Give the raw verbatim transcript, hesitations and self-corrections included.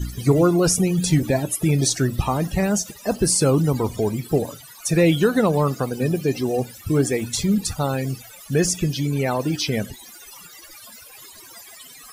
You're listening to That's the Industry Podcast, episode number forty-four. Today, you're going to learn from an individual who is a two-time Miss Congeniality champion.